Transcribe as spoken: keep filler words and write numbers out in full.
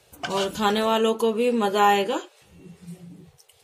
और खाने वालों को भी मजा आएगा।